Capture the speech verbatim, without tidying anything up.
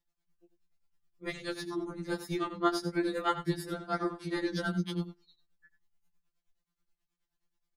Medios de comunicación más relevantes de la parroquia de Granto.